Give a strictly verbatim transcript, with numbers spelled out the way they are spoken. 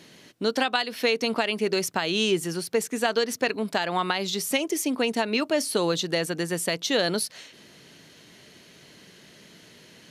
No trabalho feito em quarenta e dois países, os pesquisadores perguntaram a mais de cento e cinquenta mil pessoas de dez a dezessete anos